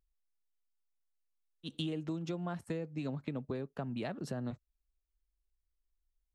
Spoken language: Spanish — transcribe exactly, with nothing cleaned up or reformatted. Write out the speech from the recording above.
Y, y el Dungeon Master, digamos que no puede cambiar, o sea, no es